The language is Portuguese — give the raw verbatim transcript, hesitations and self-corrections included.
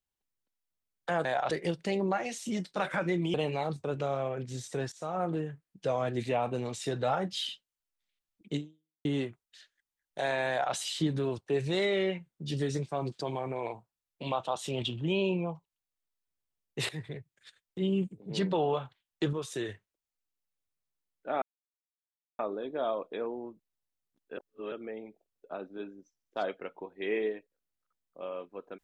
Cara, eu tenho mais ido pra academia, treinado pra dar uma desestressada, dar uma aliviada na ansiedade e, e, é, assistido T V, de vez em quando tomando uma tacinha de vinho e de Uhum. boa. E você? Ah, ah, legal. Eu, eu também, às vezes, saio para correr, ah, vou